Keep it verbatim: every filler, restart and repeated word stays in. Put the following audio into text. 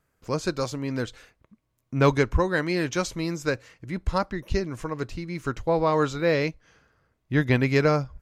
Plus, it doesn't mean there's no good programming. It just means that if you pop your kid in front of a T V for twelve hours a day, you're going to get a